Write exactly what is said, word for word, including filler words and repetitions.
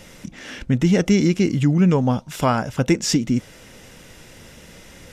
Men det her, det er ikke julenummer fra, fra den C D.